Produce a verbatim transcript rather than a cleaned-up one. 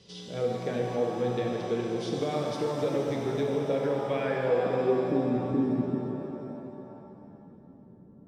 Adams County called it wind damage, but it was some violent storms I know people are dealing with. I drove by uh,